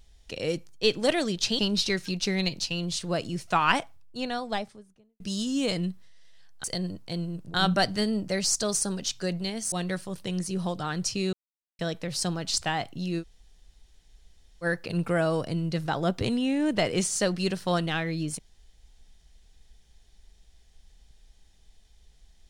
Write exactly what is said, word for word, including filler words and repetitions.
it, it literally changed your future, and it changed what you thought, you know, life was going to be. And, and, and, uh, but then there's still so much goodness, wonderful things you hold on to. I feel like there's so much that you work and grow and develop in you that is so beautiful. And now you're using